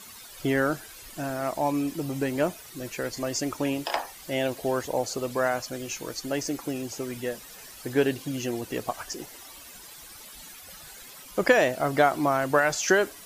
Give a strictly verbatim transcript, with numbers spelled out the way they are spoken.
here uh, on the Bubinga. Make sure it's nice and clean. And of course also the brass, making sure it's nice and clean so we get a good adhesion with the epoxy. Okay, I've got my brass strip